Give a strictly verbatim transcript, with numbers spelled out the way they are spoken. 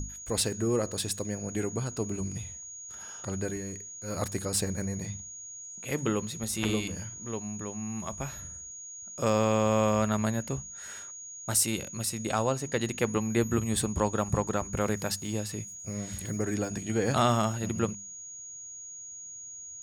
prosedur atau sistem yang mau dirubah atau belum nih? Kalau dari uh, artikel C N N ini? Kayak belum sih, masih belum ya? belum belum apa uh, namanya tuh masih masih di awal sih Kak. Jadi kayak belum dia belum nyusun program-program prioritas dia sih. Hmm, kan baru dilantik juga ya? Uh, hmm. Jadi belum